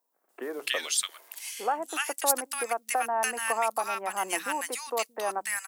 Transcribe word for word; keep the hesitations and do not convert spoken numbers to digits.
Kiitos samoin. Lähetystä toimittivat tänään Mikko Haapanen ja Hanna Juutis, tuottajana